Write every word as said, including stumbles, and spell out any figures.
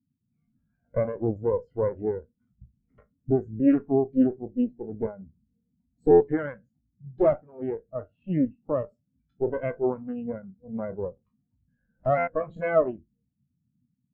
And it was this right here. This beautiful, beautiful beast of a gun. So appearance, definitely a, a huge plus with the Echo One minigun in my book. Alright, functionality.